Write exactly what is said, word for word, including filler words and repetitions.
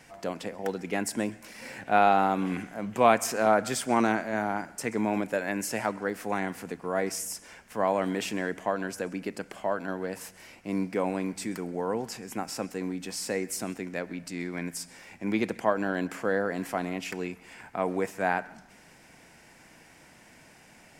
Don't take, hold it against me. Um, but uh, just want to uh, take a moment that, and say how grateful I am for the Grists, for all our missionary partners that we get to partner with in going to the world. It's not something we just say, it's something that we do, and it's and we get to partner in prayer and financially uh, with that.